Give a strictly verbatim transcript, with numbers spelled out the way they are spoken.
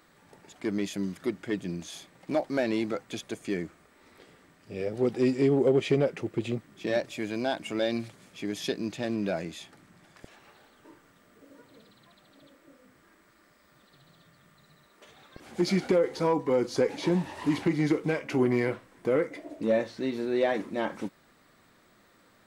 It's given me some good pigeons. Not many, but just a few. Yeah, well, was she a natural pigeon? Yeah, she was a natural hen. She was sitting ten days. This is Derek's old bird section. These pigeons look natural in here, Derek? Yes, these are the eight natural.